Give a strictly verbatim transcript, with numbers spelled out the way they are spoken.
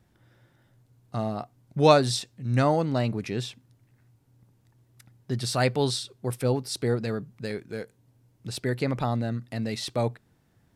uh, was known languages. The disciples were filled with the Spirit. They were they, they the Spirit came upon them, and they spoke